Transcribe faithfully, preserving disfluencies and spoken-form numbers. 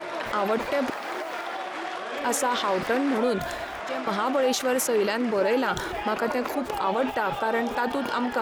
आवडटे असा हावटण म्हणून जे महाबळेश्वर सैलान बरयलां म्हाका तें खूब आवडटा, कारण तातूंत आमकां